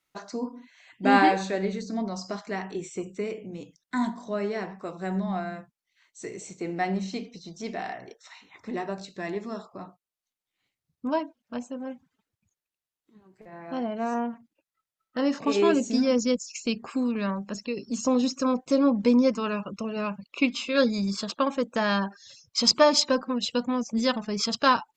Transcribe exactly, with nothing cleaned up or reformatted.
partout. Bah, je Mhm. suis allée justement dans ce parc-là et c'était mais incroyable, quoi. Vraiment, euh, c'est- c'était magnifique. Puis tu te dis, bah, il n'y a que là-bas que tu peux aller voir, quoi. Ouais, ouais, c'est vrai. Donc, euh, Ah là là. Ah mais franchement, et les pays sinon, asiatiques, c'est cool, hein, parce que ils sont justement tellement baignés dans leur dans leur culture, ils cherchent pas en fait à ils cherchent pas, je sais pas comment je sais pas comment te dire, enfin ils cherchent pas